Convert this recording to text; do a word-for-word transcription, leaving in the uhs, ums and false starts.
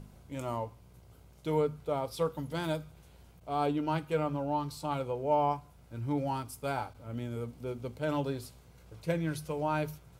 you know, do it, uh, circumvent it, uh, you might get on the wrong side of the law, and who wants that? I mean, the, the, the penalties are ten years to life,